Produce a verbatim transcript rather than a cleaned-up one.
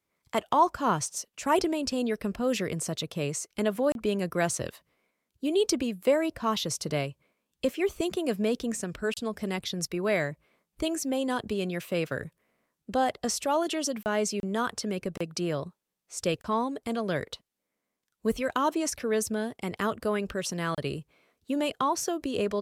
At all costs, try to maintain your composure in such a case and avoid being aggressive. You need to be very cautious today. If you're thinking of making some personal connections, beware. Things may not be in your favor. But astrologers advise you not to make a big deal. Stay calm and alert. With your obvious charisma and outgoing personality, you may also be able